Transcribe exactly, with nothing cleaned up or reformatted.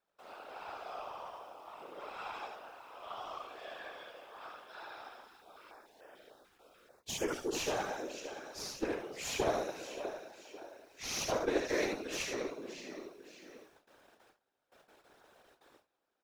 شب شب شب شب شب عین شد.